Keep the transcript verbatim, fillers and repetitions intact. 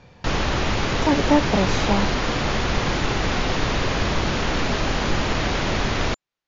Тогда прощай.